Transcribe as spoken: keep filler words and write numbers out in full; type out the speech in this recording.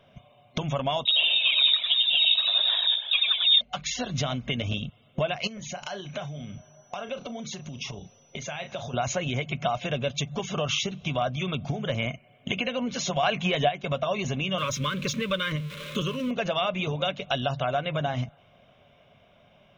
तुम फरमाओ अक्सर जानते नहीं। वला इन सअल्तहुम, और अगर तुम उनसे पूछो। इस आयत का खुलासा यह है कि काफिर अगरचे कुफ्र और शिर्क की वादियों में घूम रहे हैं, लेकिन अगर उनसे सवाल किया जाए कि बताओ ये जमीन और आसमान किसने बनाए हैं, तो जरूर उनका जवाब ये होगा कि अल्लाह ताला ने बनाए हैं।